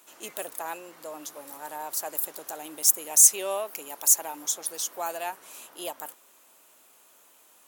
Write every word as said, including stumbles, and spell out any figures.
i per tant doncs, bueno, ara s'ha de fer tota la investigació, que ja passarà a Mossos d'Esquadra i a partir